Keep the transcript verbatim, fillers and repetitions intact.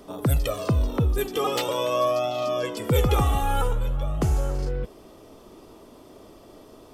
Venta, venta, venta.